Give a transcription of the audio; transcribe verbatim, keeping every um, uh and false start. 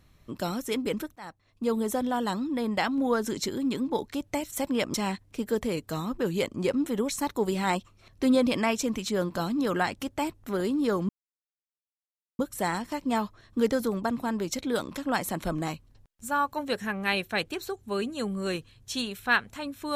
có diễn biến phức tạp, nhiều người dân lo lắng nên đã mua dự trữ những bộ kit test xét nghiệm tra khi cơ thể có biểu hiện nhiễm virus SARS-xê o vê hai. Tuy nhiên hiện nay trên thị trường có nhiều loại kit test với nhiều mức giá khác nhau, người tiêu dùng băn khoăn về chất lượng các loại sản phẩm này. Do công việc hàng ngày phải tiếp xúc với nhiều người, chị Phạm Thanh Phương